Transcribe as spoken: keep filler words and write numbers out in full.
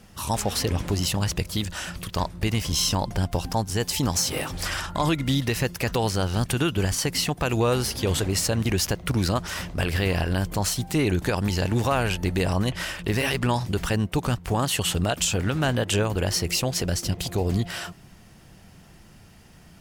renforcer leur position respective tout en bénéficiant d'importantes aides financières. En rugby, défaite quatorze à vingt-deux de la section paloise qui recevait samedi le Stade Toulousain. Malgré l'intensité et le cœur mis à l'ouvrage des Béarnais, les Verts et Blancs ne prennent aucun point sur ce match. Le manager de la section, Sébastien Piccoroni,